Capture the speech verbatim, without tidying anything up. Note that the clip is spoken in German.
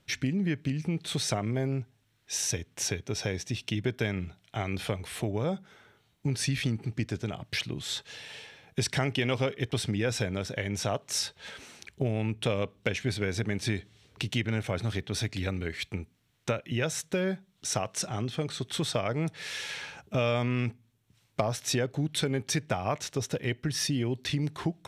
Spielen wir bilden zusammen Sätze. Das heißt, ich gebe den Anfang vor und Sie finden bitte den Abschluss. Es kann gerne auch etwas mehr sein als ein Satz. Und äh, beispielsweise, wenn Sie gegebenenfalls noch etwas erklären möchten. Der erste Satzanfang sozusagen ähm, passt sehr gut zu einem Zitat, das der Apple-C E O Tim Cook